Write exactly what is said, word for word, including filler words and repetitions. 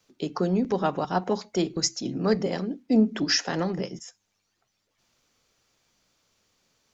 est connu pour avoir apporté au style moderne une touche finlandaise.